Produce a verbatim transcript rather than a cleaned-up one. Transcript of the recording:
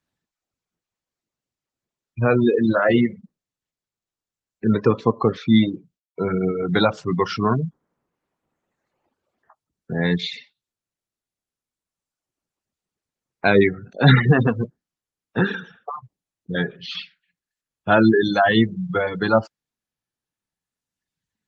هل اللعيب اللي انت بتفكر فيه آه، بيلعب في برشلونة؟ ماشي. ايوه. ماشي. هل اللعيب بيلعب